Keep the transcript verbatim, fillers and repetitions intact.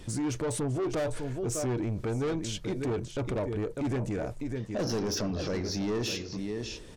As ilhas possam voltar a ser independentes e ter a própria identidade. A designação de freguesias